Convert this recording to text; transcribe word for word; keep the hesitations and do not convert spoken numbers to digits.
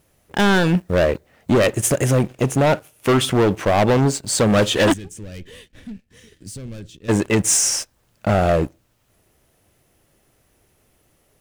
Um, right. Yeah, it's it's like it's not first world problems so much as it's like so much as it's uh